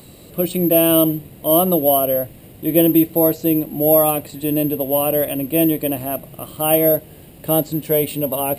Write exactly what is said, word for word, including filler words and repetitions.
pushing down on the water, you're going to be forcing more oxygen into the water, and again you're going to have a higher concentration of oxygen